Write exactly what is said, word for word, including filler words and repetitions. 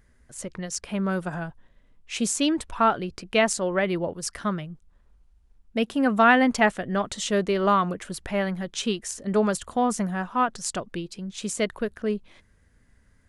A sickness came over her. She seemed partly to guess already what was coming. Making a violent effort not to show the alarm which was paling her cheeks and almost causing her heart to stop beating, she said quickly,